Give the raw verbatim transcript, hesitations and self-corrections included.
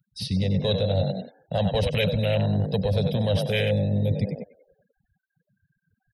γενικότερα αν πώς πρέπει να τοποθετούμαστε με την